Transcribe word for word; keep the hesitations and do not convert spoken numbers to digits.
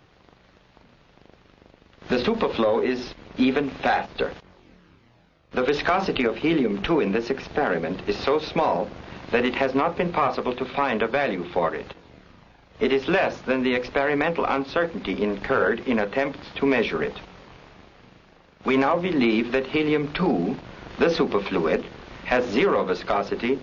The superflow is even faster. The viscosity of helium two in this experiment is so small that it has not been possible to find a value for it. It is less than the experimental uncertainty incurred in attempts to measure it. We now believe that helium two, the superfluid, has zero viscosity